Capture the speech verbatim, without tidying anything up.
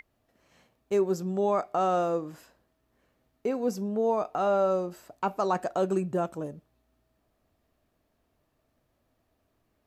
It was more of, it was more of, I felt like an ugly duckling.